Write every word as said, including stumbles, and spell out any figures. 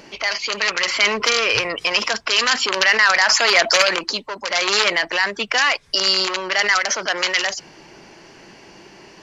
estar siempre presente en, en estos temas, y un gran abrazo y a todo el equipo por ahí en Atlántica, y un gran abrazo también a las